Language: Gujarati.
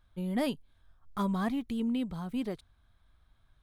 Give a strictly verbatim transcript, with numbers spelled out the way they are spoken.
નિર્ણય અમારી ટીમની ભાવિ રચના